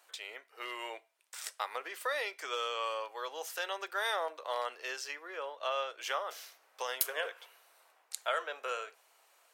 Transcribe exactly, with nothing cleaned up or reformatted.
team, who, I'm going to be frank, the, we're a little thin on the ground on is he real? Uh, Jean, playing Benedict. Yep. I remember